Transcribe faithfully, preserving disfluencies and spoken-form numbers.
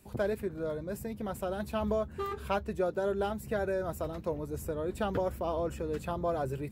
مختلفی داره، مثل اینکه مثلا چند بار خط جاده رو لمس کرده، مثلا ترمز اضطراری چند بار فعال شده، چند بار از ریتم